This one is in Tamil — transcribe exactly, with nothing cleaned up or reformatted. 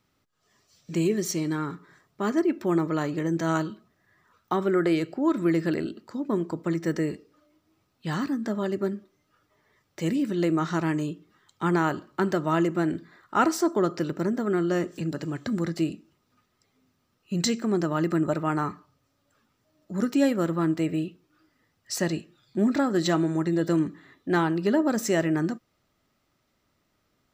தேவசேனா பதறிப்போனவளாய் எழுந்தாள். அவளுடைய கூர் விழிகளில் கோபம் கொப்பளித்தது. யார் அந்த வாலிபன்? தெரியவில்லை மகாராணி. ஆனால் அந்த வாலிபன் அரச குலத்தில் பிறந்தவன் அல்ல என்பது மட்டும் உறுதி. இன்றைக்கும் அந்த வாலிபன் வருவானா? உறுதியாய் வருவான் தேவி. சரி, மூன்றாவது ஜாமம் முடிந்ததும் நான் இளவரசியாரின் அந்த